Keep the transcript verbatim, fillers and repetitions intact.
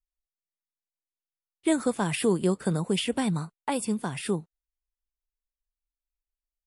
任何法术有可能会失败吗？爱情法术。